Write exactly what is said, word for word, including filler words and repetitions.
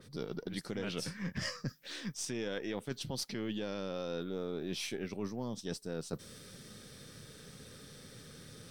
de, de, du collège. C'est euh, et en fait, je pense qu'il y a, le, et je, je rejoins, il y a cette, ça.